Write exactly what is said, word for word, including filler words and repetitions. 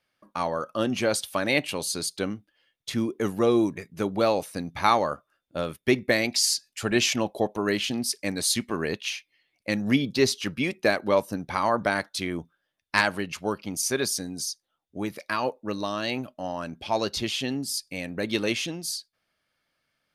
our unjust financial system to erode the wealth and power of big banks, traditional corporations, and the super rich, and redistribute that wealth and power back to average working citizens without relying on politicians and regulations?